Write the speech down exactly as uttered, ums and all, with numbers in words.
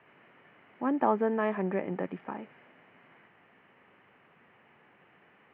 one thousand nine hundred and thirty five